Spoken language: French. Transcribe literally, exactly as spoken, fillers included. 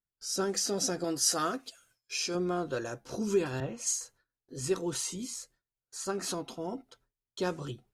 cinq cent cinquante-cinq chemin de la Prouveiresse, zéro six, cinq cent trente Cabris